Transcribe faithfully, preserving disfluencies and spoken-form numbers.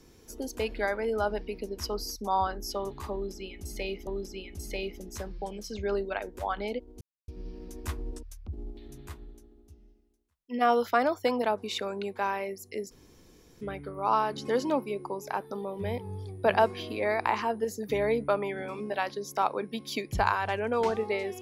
This bakery, I really love it because it's so small and so cozy and safe, cozy and safe and simple, and this is really what I wanted. Now the final thing that I'll be showing you guys is my garage. There's no vehicles at the moment, but up here I have this very bummy room that I just thought would be cute to add. I don't know what it is,